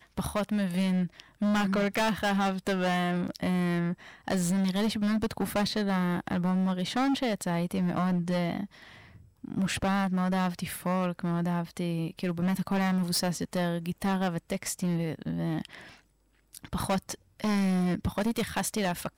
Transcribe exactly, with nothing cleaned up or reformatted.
פחות מבין מה כל כך אהבת בהם. אז נראה לי שבאמת בתקופה של האלבום הראשון שיצא, הייתי מאוד מושפעת, מאוד אהבתי פולק, מאוד אהבתי, כאילו באמת הכל היה מבוסס יותר גיטרה וטקסטים, ופחות פחות התייחסתי להפקה